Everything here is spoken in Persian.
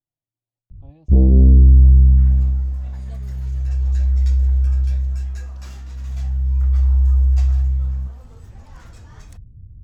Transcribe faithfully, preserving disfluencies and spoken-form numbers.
آیا سازمان